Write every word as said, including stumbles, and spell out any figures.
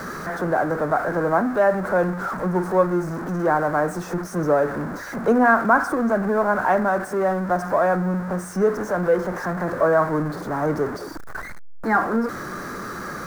Stunde alle relevant werden können und wovor wir sie idealerweise schützen sollten. Inga, magst du unseren Hörern einmal erzählen, was bei eurem Hund passiert ist, an welcher Krankheit euer Hund leidet? Ja, unsere